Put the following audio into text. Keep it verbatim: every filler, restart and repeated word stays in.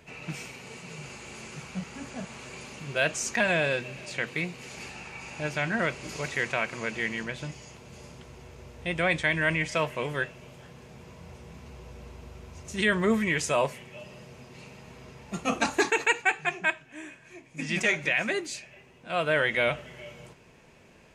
That's kind of trippy. I was wondering what, what you were talking about during your mission. Hey, Dwayne, trying to run yourself over. You're moving yourself. Did you take damage? Oh, there we go.